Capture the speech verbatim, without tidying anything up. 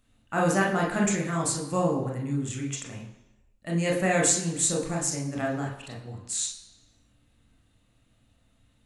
I was at my country house of Vaux when the news reached me, and the affair seemed so pressing that I left at once.